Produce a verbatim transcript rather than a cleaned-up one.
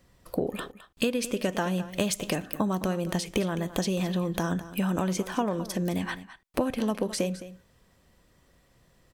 kuulla. Edistikö tai estikö oma toimintasi tilannetta siihen suuntaan, johon olisit halunnut sen menevän? Pohdi lopuksi,